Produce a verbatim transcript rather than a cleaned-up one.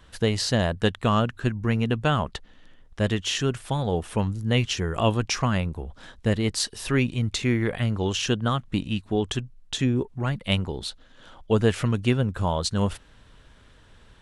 They said that God could bring it about, that it should follow from the nature of a triangle, that its three interior angles should not be equal to two right angles, or that from a given cause no